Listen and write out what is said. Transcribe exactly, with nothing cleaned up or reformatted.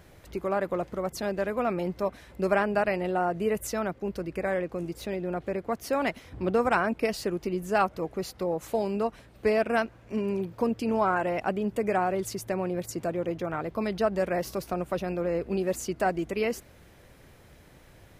In particolare con l'approvazione del regolamento dovrà andare nella direzione appunto di creare le condizioni di una perequazione, ma dovrà anche essere utilizzato questo fondo per mh, continuare ad integrare il sistema universitario regionale, come già del resto stanno facendo le università di Trieste.